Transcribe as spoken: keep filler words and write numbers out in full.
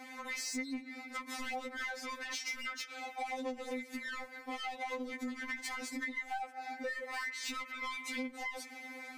Receive the progress of this church all the way through, all the living testimony you have, they like children on tables.